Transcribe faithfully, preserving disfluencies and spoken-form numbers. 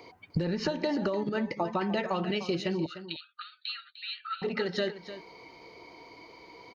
The resultant government-funded organization was the County of Peer Agricultural